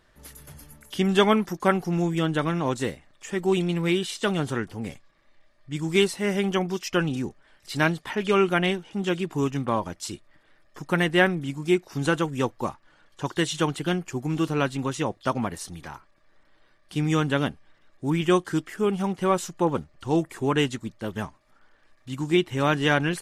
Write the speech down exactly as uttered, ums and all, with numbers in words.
김정은 북한 국무위원장은 어제 최고인민회의 시정연설을 통해 미국의 새 행정부 출현 이후 지난 팔 개월간의 행적이 보여준 바와 같이 북한에 대한 미국의 군사적 위협과 적대시 정책은 조금도 달라진 것이 없다고 말했습니다. 김 위원장은 오히려 그 표현 형태와 수법은 더욱 교활해지고 있다며 미국의 대화 제안을